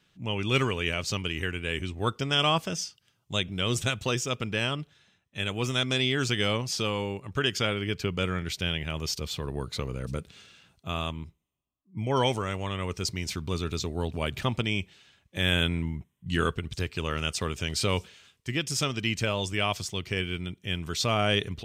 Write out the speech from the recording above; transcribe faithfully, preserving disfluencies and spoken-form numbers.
Well, we literally have somebody here today who's worked in that office, like knows that place up and down, and it wasn't that many years ago. So I'm pretty excited to get to a better understanding of how this stuff sort of works over there. But um, moreover, I want to know what this means for Blizzard as a worldwide company and Europe in particular and that sort of thing. So to get to some of the details, the office located in, in Versailles